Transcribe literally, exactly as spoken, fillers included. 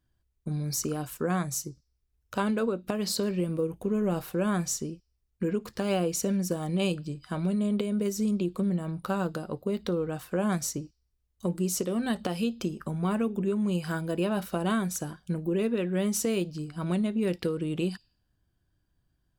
omunsi ya France kandi obwe Paris orurembo rukuru rwa France rurikutayayisa emizaano egi hamwe n'endembe ezindi ikumi na mukaaga okwetooroora France, ogwisireho na Tahiti omwaro oguri omu ihanga ry'Abafaransa nigureebererwa ensi egi hamwe n'ebyetooriire.